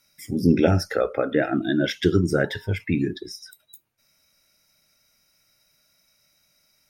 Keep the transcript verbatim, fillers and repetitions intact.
diffusen Glaskörper, der an einer Stirnseite verspiegelt ist.